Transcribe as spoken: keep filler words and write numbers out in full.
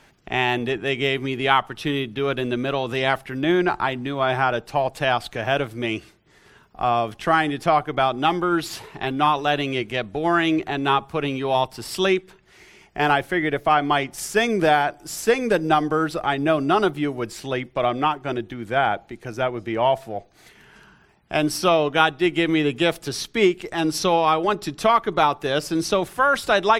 and they gave me the opportunity to do it in the middle of the afternoon. I knew I had a tall task ahead of me of trying to talk about numbers and not letting it get boring and not putting you all to sleep. And I figured if I might sing that, sing the numbers, I know none of you would sleep, but I'm not going to do that because that would be awful. And so God did give me the gift to speak, and so I want to talk about this. And so first I'd like